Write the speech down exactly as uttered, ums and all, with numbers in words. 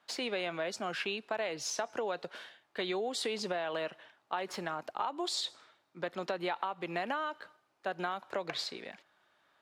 Sīvajiem, vai es no šī pareizi saprotu, ka jūsu izvēle ir aicināt abus, bet nu tad, ja abi nenāk, tad nāk progresīvie?